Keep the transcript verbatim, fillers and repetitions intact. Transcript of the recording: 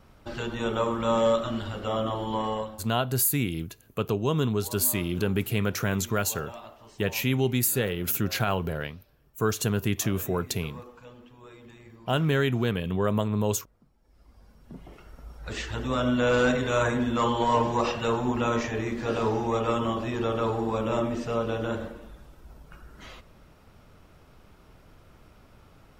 Was not deceived, but the woman was deceived and became a transgressor. Yet she will be saved through childbearing. First Timothy two fourteen. Unmarried women were among the most أشهد أن لا إله إلا الله وحده لا شريك له ولا نظير له ولا مثال له